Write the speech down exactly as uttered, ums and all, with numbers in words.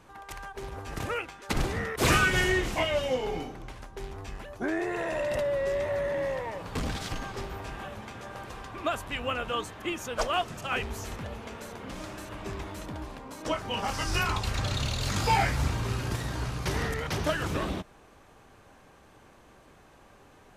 Must be one of those peace and love types. What will happen now? Fight! Tiger Shot!